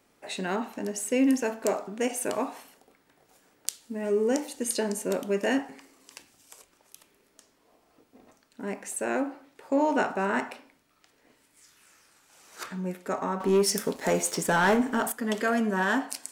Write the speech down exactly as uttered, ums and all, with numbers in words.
off, and as soon as I've got this off, I'm going to lift the stencil up with it, like so, pull that back, and we've got our beautiful paste design. That's going to go in there.